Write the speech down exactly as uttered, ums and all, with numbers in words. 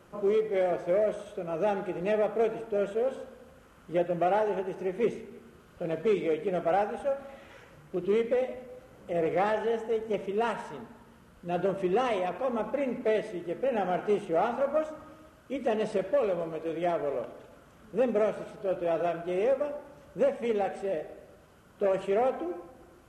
που είπε ο Θεός στον Αδάμ και την Εύα πρώτης πτώσεως για τον παράδεισο της τρυφής, τον επίγειο εκείνο παράδεισο, που του είπε εργάζεστε και φυλάσσιν. Να τον φυλάει ακόμα πριν πέσει και πριν αμαρτήσει ο άνθρωπος. Ήταν σε πόλεμο με τον διάβολο. Δεν πρόσεξε τότε ο Αδάμ και η Εύα, δεν φύλαξε το οχυρό του